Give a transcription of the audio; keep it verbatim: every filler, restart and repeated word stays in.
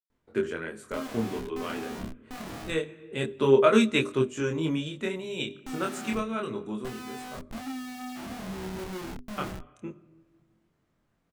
ってるじゃないですか、本堂との間に。で、えっと、歩いていく途中に右手に船着き場があるのご存知ですか？あ、ん